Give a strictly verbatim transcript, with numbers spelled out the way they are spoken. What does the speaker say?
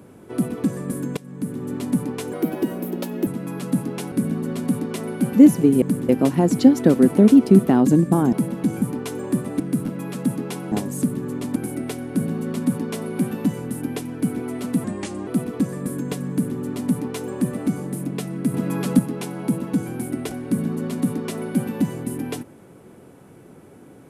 This vehicle has just over thirty-two thousand miles.